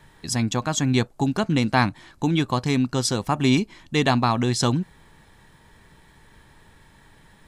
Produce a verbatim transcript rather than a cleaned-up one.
dành cho các doanh nghiệp cung cấp nền tảng cũng như có thêm cơ sở pháp lý để đảm bảo đời sống.